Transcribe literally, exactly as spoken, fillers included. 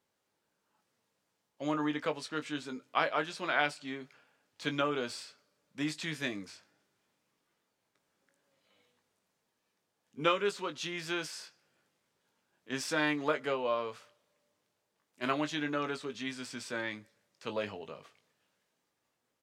I want to read a couple scriptures, and I, I just want to ask you to notice these two things. Notice what Jesus is saying, let go of. And I want you to notice what Jesus is saying to lay hold of.